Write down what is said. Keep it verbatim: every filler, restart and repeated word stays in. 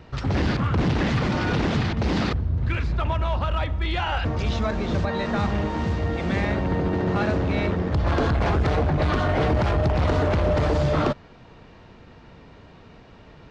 Krishna Manohar I P S. ईश्वर की शपथ लेता हूँ कि मैं भारत के